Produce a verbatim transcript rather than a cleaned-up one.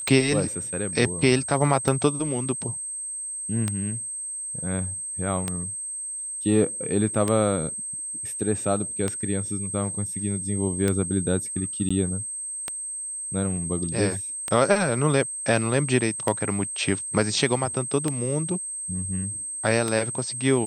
Porque Pô, ele, essa série é é boa, porque mano. ele tava matando todo mundo, pô. Uhum. É, real, meu. Que ele tava estressado porque as crianças não estavam conseguindo desenvolver as habilidades que ele queria, né? Não era um bagulho É. desse? Eu- É, eu não lembro, é, não lembro direito qual que era o motivo, mas ele chegou matando todo mundo, Uhum. aí a Eleven conseguiu